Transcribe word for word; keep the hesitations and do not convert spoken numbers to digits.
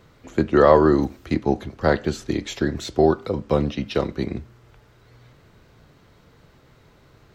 Vidraru people can practice the extreme sport of bungee jumping.